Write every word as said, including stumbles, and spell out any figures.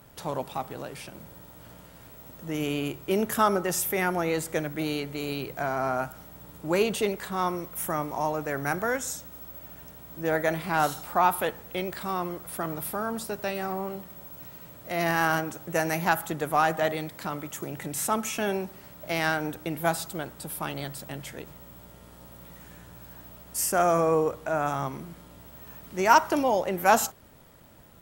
total population. The income of this family is going to be the uh, wage income from all of their members. They're going to have profit income from the firms that they own. And then they have to divide that income between consumption and investment to finance entry. So um, the optimal investment